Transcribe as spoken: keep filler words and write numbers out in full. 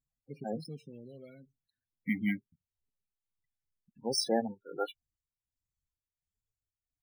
مثل مش الموضوع بقى. بص يعني متقلقش